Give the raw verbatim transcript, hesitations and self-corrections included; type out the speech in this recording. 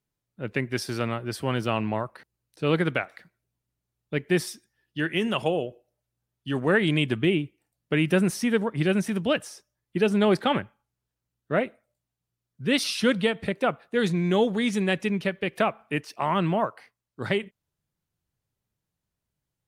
I think this is on, this one is on mark. So look at the back. Like this, you're in the hole. You're where you need to be, but he doesn't see the he doesn't see the blitz. He doesn't know he's coming, right? This should get picked up. There's no reason that didn't get picked up. It's on mark, right?